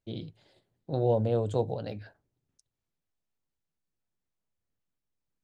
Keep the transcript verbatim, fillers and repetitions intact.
我没有做过那个。